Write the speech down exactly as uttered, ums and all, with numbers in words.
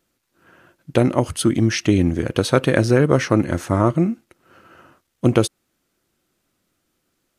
dann auch zu ihm stehen wird. Das hatte er selber schon erfahren und das